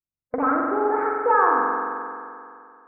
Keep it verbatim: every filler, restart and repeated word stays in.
ランキング発表。